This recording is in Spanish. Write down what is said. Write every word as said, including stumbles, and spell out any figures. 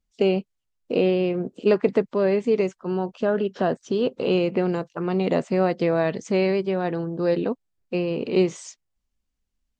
Sí, eh, lo que te puedo decir es como que ahorita sí, eh, de una otra manera se va a llevar, se debe llevar un duelo. eh, es